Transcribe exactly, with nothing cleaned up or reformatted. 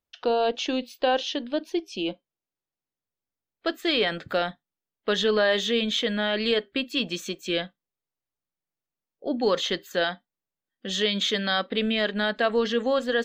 чуть старше двадцати. Пациентка. Пожилая женщина лет пятидесяти. Уборщица. Женщина примерно того же возраста,